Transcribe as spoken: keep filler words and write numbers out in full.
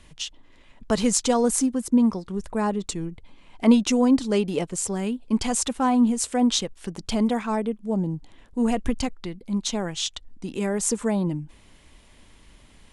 But his jealousy was mingled with gratitude, and he joined Lady Eversleigh in testifying his friendship for the tender-hearted woman who had protected and cherished the heiress of Raynham.